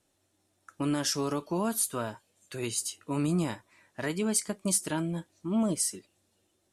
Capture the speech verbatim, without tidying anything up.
У нашего руководства, то есть у меня, родилась, как ни странно, мысль.